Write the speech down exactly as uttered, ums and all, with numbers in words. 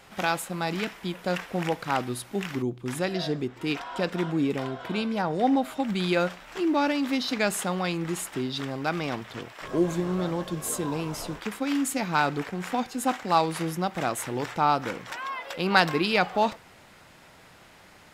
Praça Maria Pita, convocados por grupos L G B T que atribuíram o crime à homofobia, embora a investigação ainda esteja em andamento. Houve um minuto de silêncio que foi encerrado com fortes aplausos na praça lotada. Em Madrid, a porta